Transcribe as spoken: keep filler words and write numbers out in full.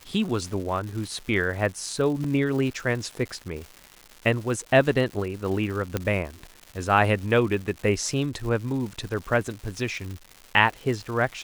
He was the one whose spear had so nearly transfixed me, and was evidently the leader of the band, as I had noted that they seemed to have moved to their present position at his direction.